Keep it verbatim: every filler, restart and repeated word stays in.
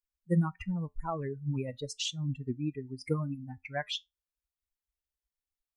The nocturnal prowler whom we had just shown to the reader was going in that direction.